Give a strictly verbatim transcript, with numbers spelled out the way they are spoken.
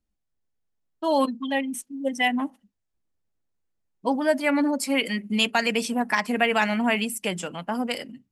তো ওইগুলা রিস্কি হয়ে যায় না? ওগুলা যেমন হচ্ছে নেপালে বেশিরভাগ কাঠের বাড়ি বানানো হয় রিস্কের জন্য, তাহলে